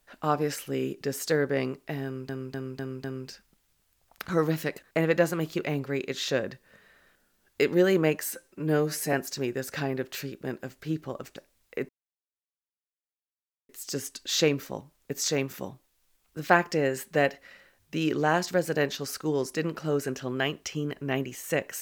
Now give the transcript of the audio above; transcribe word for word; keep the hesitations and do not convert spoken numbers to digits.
obviously disturbing and, and, and, and, and horrific. And if it doesn't make you angry, it should. It really makes no sense to me, this kind of treatment of people. It, it's just shameful. It's shameful. The fact is that the last residential schools didn't close until nineteen ninety-six.